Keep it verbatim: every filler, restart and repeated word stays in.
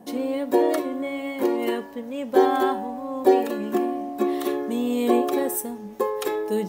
मुझे भर ले अपनी बाहों में, मेरी कसम तुझ